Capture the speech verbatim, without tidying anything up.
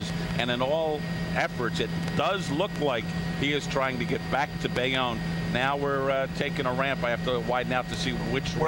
And in all efforts, it does look like he is trying to get back to Bayonne. Now we're uh, taking a ramp. I have to widen out to see which